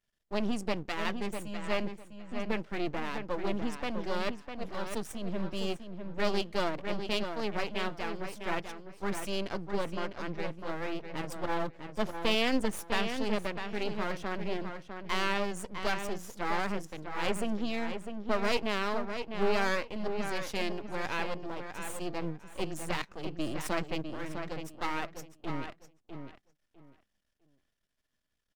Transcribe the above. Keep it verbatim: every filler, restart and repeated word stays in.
When he's been bad this season, he's been pretty bad. But when he's been good, we've also seen him be really good. And thankfully, right now down the stretch, we're seeing a good Marc-Andre Fleury as well. The fans especially have been pretty harsh on him as Gus's star has been rising here. But right now, we are in the position where I would like to see them exactly be. So I think we're in a good spot in it.